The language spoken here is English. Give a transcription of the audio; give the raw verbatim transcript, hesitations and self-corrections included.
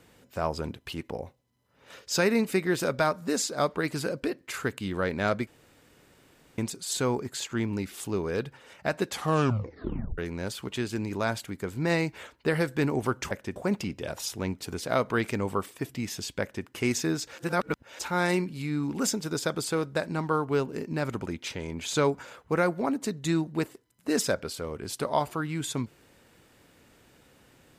thousand people. Citing figures about this outbreak is a bit tricky right now because it's so extremely fluid. At the time of this, which is in the last week of May, there have been over twenty deaths linked to this outbreak and over fifty suspected cases. At the time you listen to this episode, that number will inevitably change. So what I wanted to do with this episode is to offer you some